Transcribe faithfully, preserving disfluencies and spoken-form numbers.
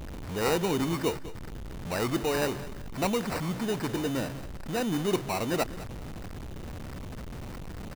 വേഗം ഒരുങ്ങിക്കോ. വൈകിപ്പോയാൽ നമ്മൾക്ക് സീറ്റുകൾ കിട്ടില്ലെന്ന് ഞാൻ നിന്നോട് പറഞ്ഞതാ.